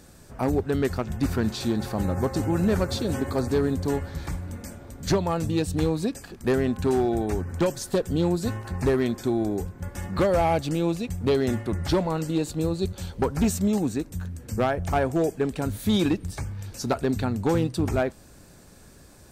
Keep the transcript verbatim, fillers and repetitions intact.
I hope they make a different change from that, but it will never change because they're into drum and bass music, they're into dubstep music, they're into garage music, they're into drum and bass music. But this music, right, I hope them can feel it so that them can go into like